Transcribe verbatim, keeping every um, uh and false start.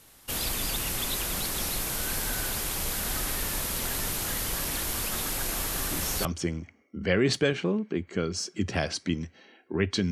Something very special because it has been written